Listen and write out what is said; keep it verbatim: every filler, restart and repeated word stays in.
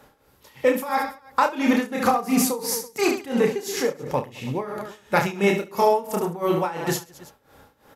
In fact, I believe it is because he's so steeped in the history of the publishing work that he made the call for the worldwide distribution.